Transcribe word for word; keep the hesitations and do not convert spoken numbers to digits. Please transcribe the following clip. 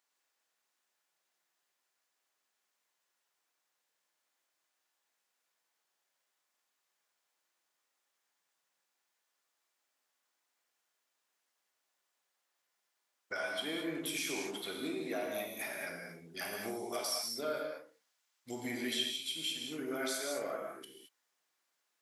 Bence müthiş olur tabii. Yani, eee, yani bu aslında bu birleşik için şimdi üniversiteler var.